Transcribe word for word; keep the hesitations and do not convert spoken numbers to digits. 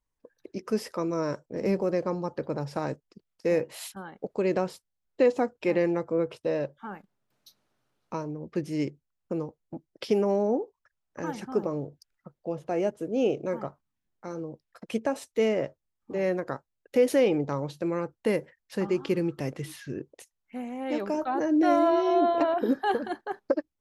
行くしかない、英語で頑張ってくださいって言って、はい、送り出して、さっき連絡が来て、はい、あの無事その昨日、はいはい、昨晩発行したやつになんか、はい、あの書き足して、はい、でなんか訂正印みたいなのを押してもらって、それでいけるみたいです。へー、よかったね。